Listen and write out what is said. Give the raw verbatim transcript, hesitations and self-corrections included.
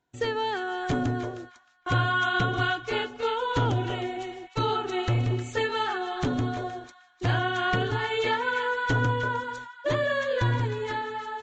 se va. Agua que corre, corre, se va. La, la, ya, la, la, la, ya.